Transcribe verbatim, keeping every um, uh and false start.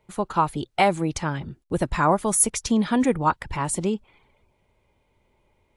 for coffee every time. With a powerful sixteen hundred watt capacity,